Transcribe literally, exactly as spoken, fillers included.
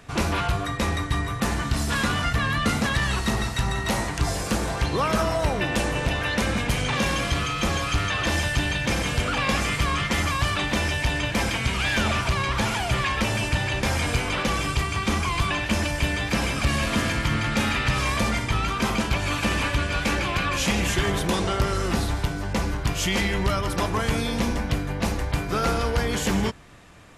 She rattles my brain.